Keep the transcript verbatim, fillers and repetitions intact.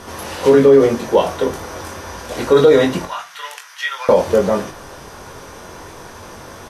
corridoio ventiquattro. Il corridoio ventiquattro Genova-Rotterdam.